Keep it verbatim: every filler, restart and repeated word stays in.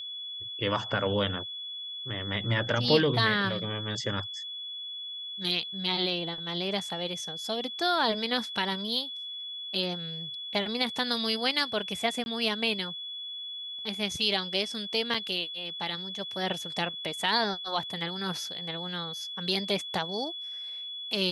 que va a estar buena. Me, me, me atrapó Sí, lo que me, lo está. que me mencionaste. Me, me alegra, me alegra saber eso. Sobre todo, al menos para mí, em, termina estando muy buena porque se hace muy ameno. Es decir, aunque es un tema que eh, para muchos puede resultar pesado o hasta en algunos, en algunos ambientes tabú,